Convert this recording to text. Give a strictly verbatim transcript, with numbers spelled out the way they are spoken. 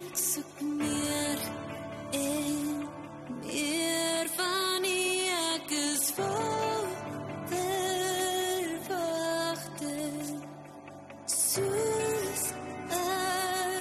Sök mér en mér van nie, ek is vol verwagting. Soos